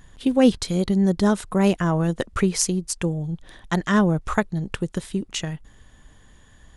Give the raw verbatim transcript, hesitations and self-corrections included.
He waited in the dove-grey hour that precedes dawn, an hour pregnant with the future.